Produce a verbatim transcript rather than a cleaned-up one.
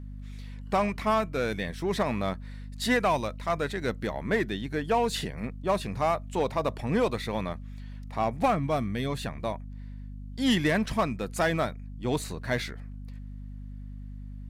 当他的脸书上呢接到了他的这个表妹的一个邀请，邀请他做他的朋友的时候呢，他万万没有想到，一连串的灾难由此开始。